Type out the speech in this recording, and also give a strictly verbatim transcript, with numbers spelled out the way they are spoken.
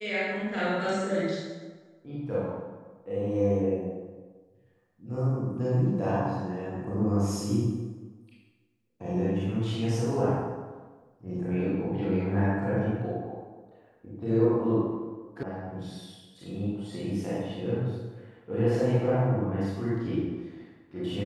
a contar bastante. Então, é, na, na minha idade, né, quando eu nasci, ainda a gente não tinha celular. E também o videogame na época era bem pouco. Então, eu, lá com uns cinco, seis, sete anos, eu já saía pra rua. Mas por quê? Porque eu tinha